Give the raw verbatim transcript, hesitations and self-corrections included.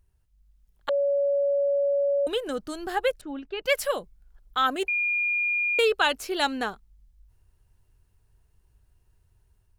তুমি নতুনভাবে চুল কেটেছো? আমি তো বুঝতেই পারছিলাম না!